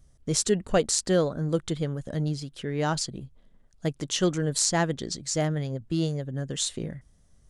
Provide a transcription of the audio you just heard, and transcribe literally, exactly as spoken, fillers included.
They stood quite still and looked at him with uneasy curiosity, like the children of savages examining a being of another sphere.